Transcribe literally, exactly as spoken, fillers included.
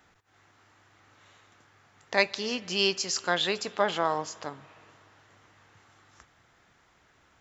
такие дети скажите пожалуйста